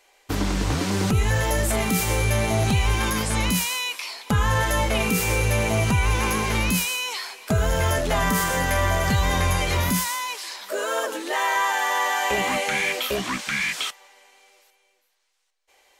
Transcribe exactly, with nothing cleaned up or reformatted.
Repeat.